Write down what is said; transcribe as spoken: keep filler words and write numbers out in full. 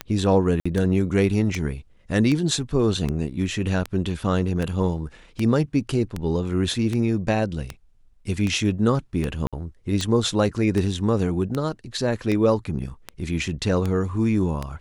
He's already done you great injury, and even supposing that you should happen to find him at home, he might be capable of receiving you badly. If he should not be at home, it is most likely that his mother would not exactly welcome you if you should tell her who you are